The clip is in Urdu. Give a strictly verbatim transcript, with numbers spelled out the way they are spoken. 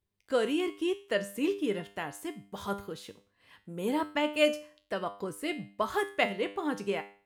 کورئیر کی ترسیل کی رفتار سے بہت خوش ہوں۔ میرا پیکیج توقع سے بہت پہلے پہنچ گیا۔